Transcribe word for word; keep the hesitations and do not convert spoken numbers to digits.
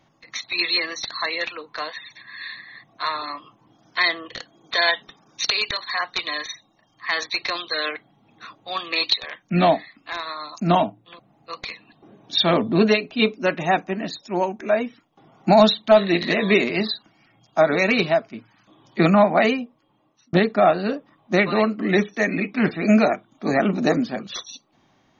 experienced higher lokas, um, and that state of happiness has become their own nature. No. Uh, no. no. Okay. So, do they keep that happiness throughout life? Most of the babies are very happy. You know why? Because they why? don't lift a little finger to help themselves.